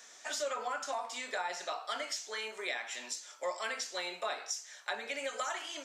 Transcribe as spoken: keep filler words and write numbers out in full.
Episode, I want to talk to you guys about unexplained reactions or unexplained bites. I've been getting a lot of emails